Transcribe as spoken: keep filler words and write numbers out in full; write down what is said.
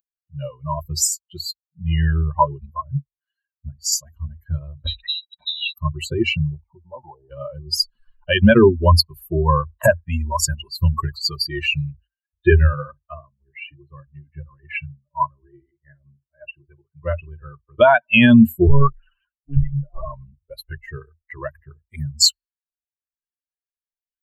no, an office just near Hollywood and Vine. Nice, iconic uh, conversation with, with Lovely. Uh, I was, I had met her once before at the Los Angeles Film Critics Association dinner, um, where she was our New Generation honoree, and I actually was able to congratulate her for that and for winning um, Best Picture Director and